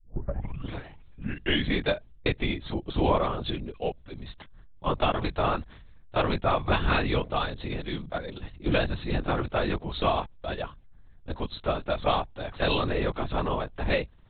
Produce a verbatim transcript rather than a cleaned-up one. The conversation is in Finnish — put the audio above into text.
ei siitä heti su suoraan synny oppimista, vaan tarvitaan, tarvitaan vähän jotain siihen ympärille. Yleensä siihen tarvitaan joku saattaja. Me kutsutaan sitä saattajaksi. Sellainen, joka sanoo, että hei,